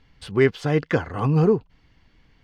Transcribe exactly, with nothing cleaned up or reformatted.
वेबसाइटका रङहरू